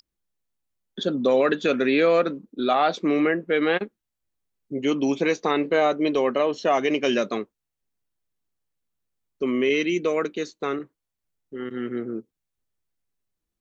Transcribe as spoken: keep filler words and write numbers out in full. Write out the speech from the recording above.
अच्छा, दौड़ चल रही है और लास्ट मोमेंट पे मैं जो दूसरे स्थान पे आदमी दौड़ रहा है उससे आगे निकल जाता हूँ, तो मेरी दौड़ के स्थान। हम्म हम्म हम्म हम्म।